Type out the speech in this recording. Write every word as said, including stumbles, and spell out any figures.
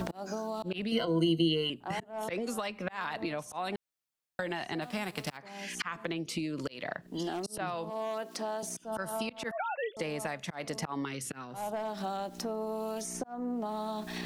maybe alleviate things like that, you know, falling in a, in a panic attack happening to you later. So for future days, I've tried to tell myself